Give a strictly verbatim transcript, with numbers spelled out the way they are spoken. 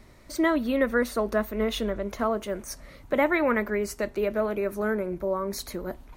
There's no universal definition of intelligence, but everyone agrees that the ability of learning belongs to it.